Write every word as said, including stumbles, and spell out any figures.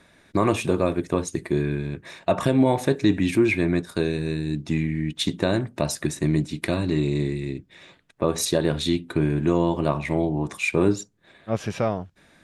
Non, non, je suis d'accord avec toi. C'est que après moi, en fait, les bijoux, je vais mettre euh, du titane parce que c'est médical et pas aussi allergique que l'or, l'argent ou autre chose. Ah, c'est ça, hein.